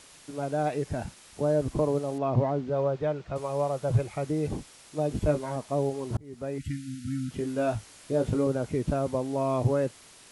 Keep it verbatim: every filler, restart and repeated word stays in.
الملائكة ويذكرون الله عز وجل كما ورد في الحديث: ما اجتمع قوم في بيت من بيوت الله يتلون كتاب الله